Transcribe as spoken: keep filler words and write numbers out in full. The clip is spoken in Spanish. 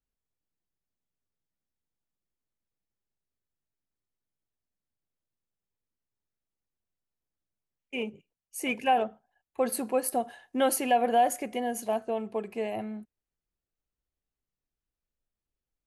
Sí, sí, claro, por supuesto. No, sí, la verdad es que tienes razón, porque mm,